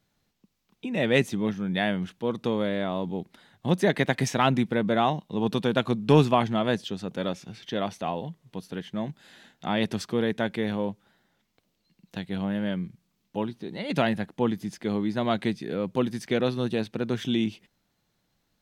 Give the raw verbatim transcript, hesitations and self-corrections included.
iné veci, možno, neviem, športové, alebo hociaké také srandy preberal, lebo toto je tako dosť vážna vec, čo sa teraz včera stalo pod Strečnom. A je to skorej takého, takého, neviem, politi- nie je to ani tak politického významu, a keď politické rozhodnutia z predošlých